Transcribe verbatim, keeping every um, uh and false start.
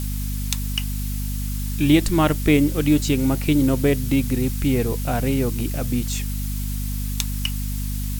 Liet mar piny odiechieng' ma kiny nobed digri piero ariyo gi abich